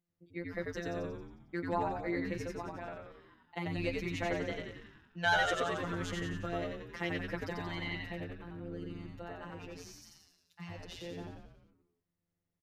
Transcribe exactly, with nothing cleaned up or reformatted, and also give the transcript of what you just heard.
your crypto, your guac, or your queso blanco, and you get three tries a day. Not a joy promotion, but kind of crypto related, kind of unrelated, but I just, I had to share that.